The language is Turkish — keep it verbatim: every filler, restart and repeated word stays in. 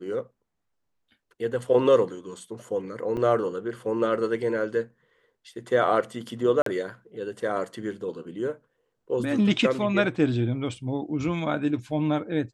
oluyor. Ya da fonlar oluyor dostum, fonlar. Onlar da olabilir. Fonlarda da genelde işte T artı iki diyorlar ya, ya da T artı bir de olabiliyor. Ben likit fonları tercih ediyorum dostum. O uzun vadeli fonlar evet